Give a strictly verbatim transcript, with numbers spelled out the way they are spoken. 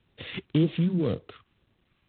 If you work